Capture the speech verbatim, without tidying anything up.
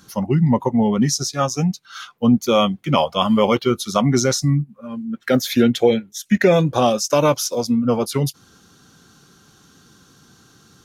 von Rügen. Mal gucken, wo wir nächstes Jahr sind. Und äh, genau, da haben wir heute zusammengesessen äh, mit ganz vielen tollen Speakern, ein paar Startups aus dem Innovations